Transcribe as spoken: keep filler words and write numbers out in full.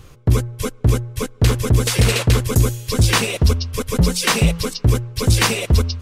Put your hand, put, put, put, put your hand, put, put, put your hand, put, put, put your hand, put.